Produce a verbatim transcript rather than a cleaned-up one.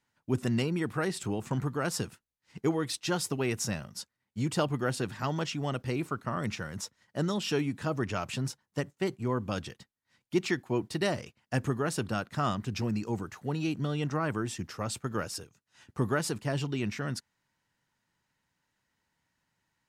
with the Name Your Price tool from Progressive. It works just the way it sounds. You tell Progressive how much you want to pay for car insurance, and they'll show you coverage options that fit your budget. Get your quote today at Progressive dot com to join the over twenty-eight million drivers who trust Progressive. Progressive Casualty Insurance.